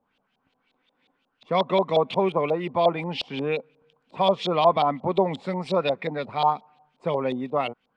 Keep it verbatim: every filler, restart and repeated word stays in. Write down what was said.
小狗狗偷走了一包零食，超市老板不动声色地跟着他走了一段。